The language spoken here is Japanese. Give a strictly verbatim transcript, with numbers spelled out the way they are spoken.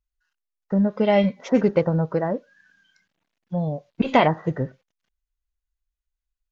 どのくらい、すぐってどのくらい？もう、見たらすぐ。